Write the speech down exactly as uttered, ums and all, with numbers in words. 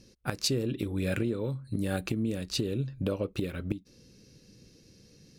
acel i wi aryo nyar ki mia acel doko pyera abic.